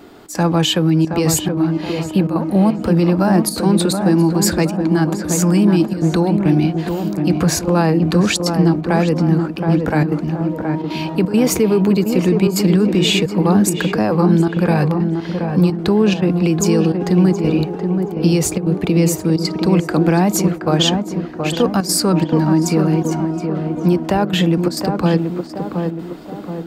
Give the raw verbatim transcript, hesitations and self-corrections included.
Отца вашего Небесного, ибо Он повелевает солнцу своему восходить над злыми и добрыми, и посылает дождь на праведных и неправедных. Ибо если вы будете любить любящих вас, какая вам награда? Не то же ли делают и мытари? И если вы приветствуете только братьев ваших, что особенного делаете? Не так же ли поступают